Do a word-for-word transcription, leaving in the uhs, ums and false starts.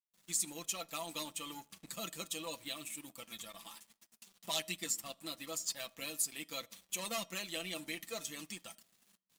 इसी मोर्चा गांव गांव चलो घर घर चलो अभियान शुरू करने जा रहा है। पार्टी के स्थापना दिवस छह अप्रैल से लेकर चौदह अप्रैल यानी अंबेडकर जयंती तक